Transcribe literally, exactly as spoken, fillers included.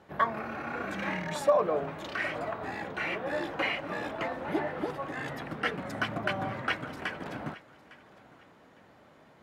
Solo.